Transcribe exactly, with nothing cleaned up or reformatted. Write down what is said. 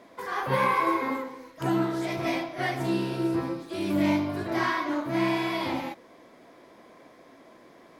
Quand j'étais petit, je disais tout à l'envers.